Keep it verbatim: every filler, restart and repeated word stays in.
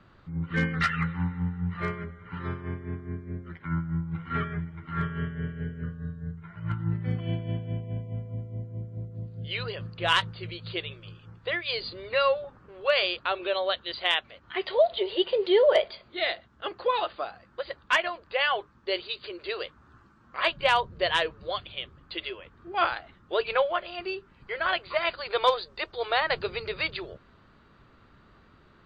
You have got to be kidding me. There is no way I'm gonna let this happen. I told you, he can do it. Yeah, I'm qualified. Listen, I don't doubt that he can do it. I doubt that I want him to do it. Why? Well, you know what, Andy? You're not exactly the most diplomatic of individuals.